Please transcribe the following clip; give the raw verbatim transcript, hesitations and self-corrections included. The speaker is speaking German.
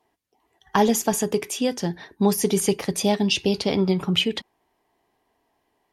Alles, was er diktierte, musste die Sekretärin später in den Computer